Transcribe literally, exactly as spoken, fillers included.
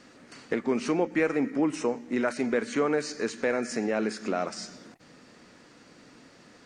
El consumo pierde impulso y las inversiones esperan señales claras.